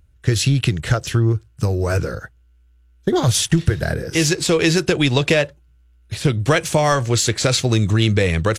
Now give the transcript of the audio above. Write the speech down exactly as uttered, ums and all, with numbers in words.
because he can cut through the weather. Think about how stupid that is. Is it so? Is it that we look at so Brett Favre was successful in Green Bay, and Brett